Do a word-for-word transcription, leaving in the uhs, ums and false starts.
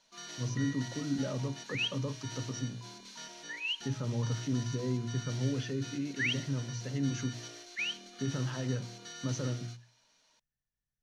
نظرته لكل أدق أدق التفاصيل، تفهم هو تفكيره ازاي، وتفهم هو شايف ايه اللي احنا مستحيل نشوفه. تفهم حاجة مثلا